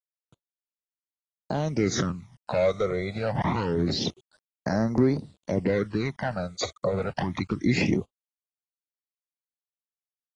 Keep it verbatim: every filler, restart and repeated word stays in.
Anderson called the radio host angry about their comments over a political issue.